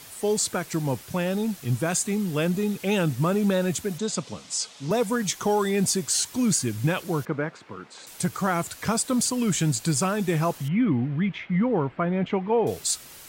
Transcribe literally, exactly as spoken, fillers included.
Full spectrum of planning, investing, lending, and money management disciplines. Leverage Corient's exclusive network of experts to craft custom solutions designed to help you reach your financial goals.